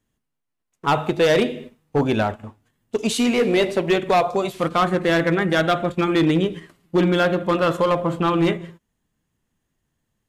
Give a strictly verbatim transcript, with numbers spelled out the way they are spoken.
आपकी तैयारी होगी लास्ट में। तो इसीलिए मैथ सब्जेक्ट को आपको इस प्रकार से तैयार करना है, ज्यादा प्रश्नावली नहीं है, कुल मिला के पंद्रह सोलह प्रश्नावली है।